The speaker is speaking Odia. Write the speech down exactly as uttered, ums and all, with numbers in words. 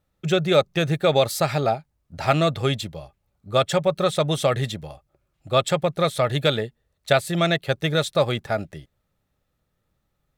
ଯଦି ଅତ୍ୟଧିକ ବର୍ଷା ହେଲା, ଧାନ ଧୋଇଯିବ, ଗଛପତ୍ର ସବୁ ସଢ଼ିଯିବ, ଗଛପତ୍ର ସଢ଼ିଗଲେ ଚାଷୀମାନେ କ୍ଷତିଗ୍ରସ୍ତ ହୋଇଥାନ୍ତି ।